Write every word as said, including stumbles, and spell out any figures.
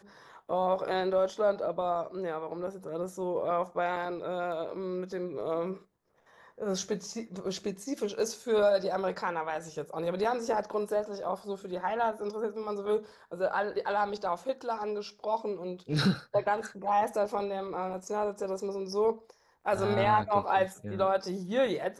auch in Deutschland. Aber ja, warum das jetzt alles so auf Bayern äh, mit dem ähm, äh, spezi spezifisch ist für die Amerikaner, weiß ich jetzt auch nicht. Aber die haben sich halt grundsätzlich auch so für die Highlights interessiert, wenn man so will. Also alle, die alle haben mich da auf Hitler angesprochen und da ganz begeistert von dem äh, Nationalsozialismus und so. Also mehr Ah, noch okay, als die ja. Leute hier jetzt.